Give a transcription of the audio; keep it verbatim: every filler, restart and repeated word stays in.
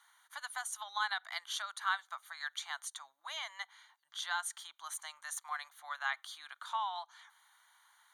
For the festival lineup and show times, but for your chance to win, just keep listening this morning for that cue to call.